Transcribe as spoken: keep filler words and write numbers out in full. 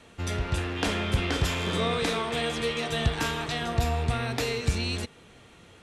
Oh, young and speaking and I am